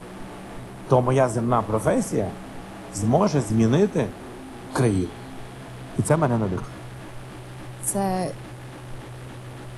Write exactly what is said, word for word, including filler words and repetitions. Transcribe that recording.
то моя земна професія зможе змінити країну. І це мене надихає. Це